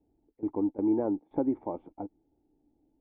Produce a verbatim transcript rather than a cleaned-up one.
El contaminant s'ha difós al